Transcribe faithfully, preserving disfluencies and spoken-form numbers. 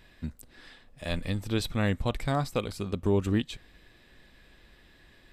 An interdisciplinary podcast that looks at the broad reach